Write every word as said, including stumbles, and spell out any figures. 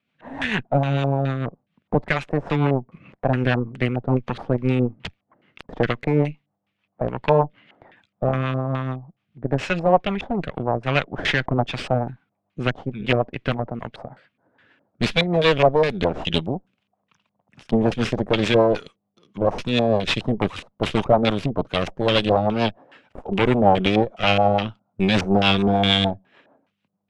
Uh, podcasty jsou trendem, dejme tomu poslední tři roky, tady okolo. Uh, kde se vzala ta myšlenka u vás, ale už jako na čase začít dělat i tenhle ten obsah? My jsme ji měli v hlavě delší dobu, s tím, že jsme si říkali, že vlastně všichni posloucháme různý podcasty, ale děláme v oboru módy a neznáme